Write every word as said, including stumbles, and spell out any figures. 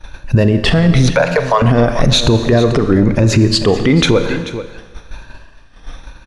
and then he turned his back upon her and stalked out of the room as he had stalked into it.